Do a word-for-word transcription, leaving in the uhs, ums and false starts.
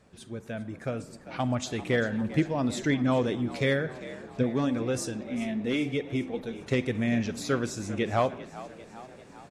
with them because how much they care. And when people on the street know that you care, they're willing to listen, and they get people to take advantage of services and get help.